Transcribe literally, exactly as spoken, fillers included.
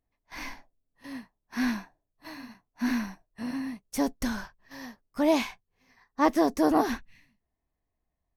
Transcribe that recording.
ちょっとこれあとどの